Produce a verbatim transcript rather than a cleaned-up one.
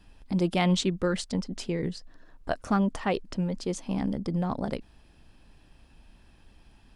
And again she burst into tears, but clung tight to Mitya's hand and did not let it